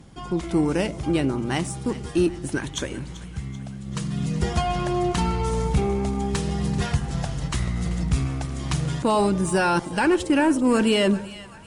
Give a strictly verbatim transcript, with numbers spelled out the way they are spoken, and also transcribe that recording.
kulture, njenom mestu i značaju. Povod za današnji razgovor je